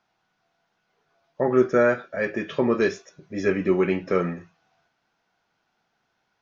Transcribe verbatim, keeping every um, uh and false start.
Angleterre a été trop modeste vis-à-vis de Wellington.